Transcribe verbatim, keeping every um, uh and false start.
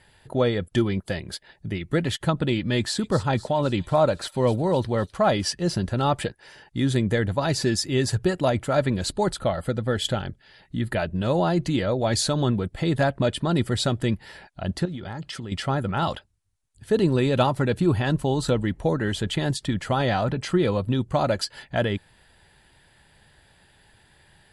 way of doing things. The British company makes super high-quality products for a world where price isn't an option. Using their devices is a bit like driving a sports car for the first time. You've got no idea why someone would pay that much money for something until you actually try them out. Fittingly, it offered a few handfuls of reporters a chance to try out a trio of new products at a